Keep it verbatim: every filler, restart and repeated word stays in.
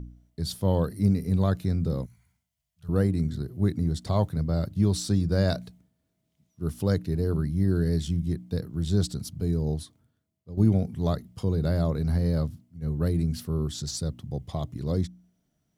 as far in, in like in the, the ratings that Whitney was talking about, you'll see that reflected every year as you get that resistance bills. But we won't like pull it out and have, you know, ratings for susceptible population.